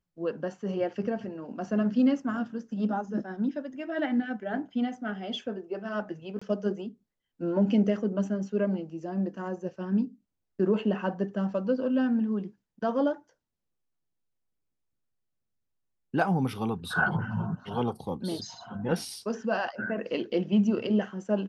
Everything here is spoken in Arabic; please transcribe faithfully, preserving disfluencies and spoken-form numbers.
وبس هي الفكرة في انه مثلا في ناس معاها فلوس تجيب عزة فهمي فبتجيبها لانها براند، في ناس معهاش فبتجيبها بتجيب الفضة دي. ممكن تاخد مثلا صورة من الديزاين بتاع عزة فهمي، تروح لحد بتاع فضة تقول له اعملهولي. ده غلط؟ لا هو مش غلط بصراحة، مش غلط خالص، ماشي. بس بص بقى انت ال- الفيديو ايه اللي حصل